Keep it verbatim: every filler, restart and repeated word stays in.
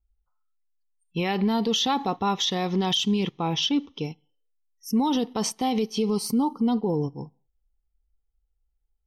И одна душа, попавшая в наш мир по ошибке, сможет поставить его с ног на голову.